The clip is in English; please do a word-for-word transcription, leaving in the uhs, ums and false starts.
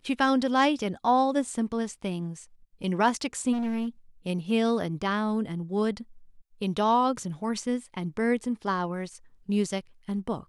She found delight in all the simplest things, in rustic scenery, in hill and down and wood, in dogs and horses and birds and flowers, music and books.